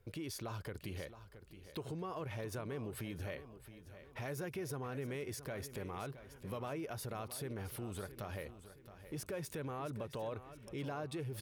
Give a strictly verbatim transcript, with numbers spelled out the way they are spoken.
کی اصلاح کرتی ہے۔ تخمہ اور ہیضہ میں مفید ہے۔ ہیضہ کے زمانے میں اس کا استعمال وبائی اثرات سے محفوظ رکھتا ہے۔ اس کا استعمال بطور علاج